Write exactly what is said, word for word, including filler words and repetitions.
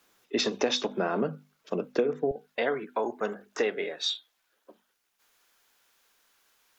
is een testopname van de teugel Airy Open T W S.